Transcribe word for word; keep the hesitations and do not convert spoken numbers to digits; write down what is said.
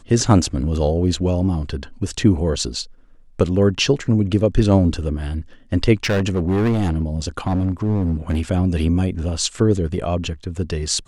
His huntsman was always well mounted, with two horses, but Lord Chiltern would give up his own to the man, and take charge of a weary animal as a common groom when he found that he might thus further the object of the day's sport.